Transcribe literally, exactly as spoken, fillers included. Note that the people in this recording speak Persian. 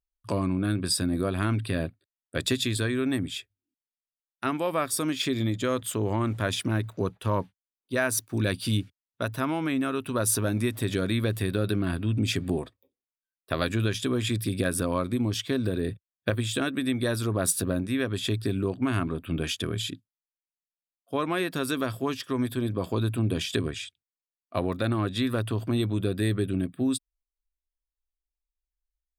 قانوناً به سنگال حمل کرد و چه چیزایی رو نمیشه. انواع و اقسام شیرینیجات، سوهان، پشمک، قطاب، گس، پولکی و تمام اینا رو تو بسته‌بندی تجاری و تعداد محدود میشه برد. توجه داشته باشید که گز آردی مشکل داره و پیشنهاد میدیم گز رو بسته‌بندی و به شکل لقمه همراهتون داشته باشید. خرمای تازه و خشک رو میتونید با خودتون داشته باشید. آوردن آجیل و تخمه بوداده بدون پوست